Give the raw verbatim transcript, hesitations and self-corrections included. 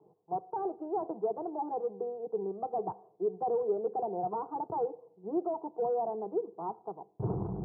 మొత్తానికి అటు జగన్మోహన్ రెడ్డి ఇటు నిమ్మగడ్డ ఇద్దరు ఎన్నికల నిర్వహణపై ఈగోకు పోయారన్నది వాస్తవం.